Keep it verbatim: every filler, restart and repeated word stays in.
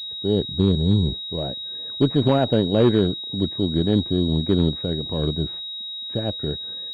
spit being any like, which is why I think later, which we'll get into when we get into the second part of this chapter,